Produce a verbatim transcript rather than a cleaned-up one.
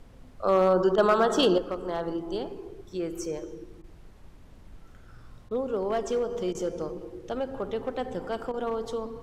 દુધામામાજી લેખકને આવી રીતે કહે છે, હું રોવા જેવો થઈ જતો, તમે ખોટે ખોટા ધક્કા ખવડાવો છો,